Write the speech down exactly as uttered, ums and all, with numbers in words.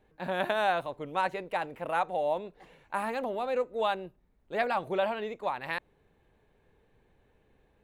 ขอบคุณมากเช่นกันครับผมอ่างั้นผมว่าไม่รบกวนระยะเวลาของคุณแล้วเท่านี้ดีกว่านะฮะ